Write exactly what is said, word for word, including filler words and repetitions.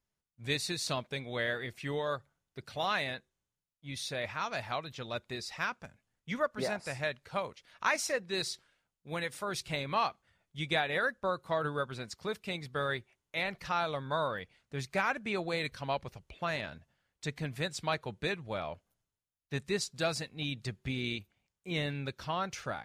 this is something where if you're the client, you say, how the hell did you let this happen? You represent yes. the head coach. I said this when it first came up. You got Eric Burkhart, who represents Cliff Kingsbury, and Kyler Murray. There's got to be a way to come up with a plan to convince Michael Bidwell that this doesn't need to be in the contract.